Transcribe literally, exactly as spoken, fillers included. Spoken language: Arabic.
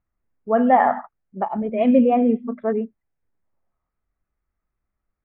ولا بقى متعمل يعني الفترة دي؟